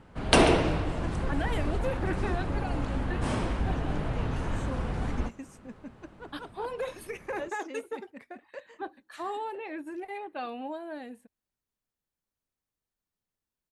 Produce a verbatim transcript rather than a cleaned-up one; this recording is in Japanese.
하나에 모두あ、本当ですか。まあ顔をね、うずめようとは思わないです。